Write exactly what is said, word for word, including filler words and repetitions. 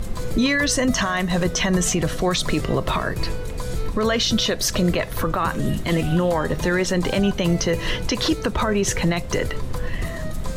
Years and time have a tendency to force people apart. Relationships can get forgotten and ignored if there isn't anything to, to keep the parties connected.